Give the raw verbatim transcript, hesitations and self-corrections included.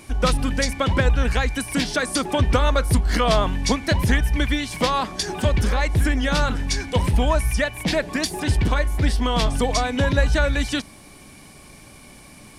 Dass du denkst, beim Battle reicht es, den Scheiße von damals zu kramen. Und erzählst mir, wie ich war, vor dreizehn Jahren. Doch wo ist jetzt der Diss? Ich peil's nicht mal. So eine lächerliche